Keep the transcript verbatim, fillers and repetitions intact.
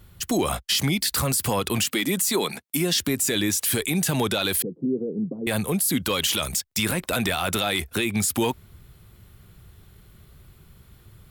Spur, Schmied, Transport und Spedition. Ihr Spezialist für intermodale Verkehre in Bayern und Süddeutschland. Direkt an der A drei Regensburg.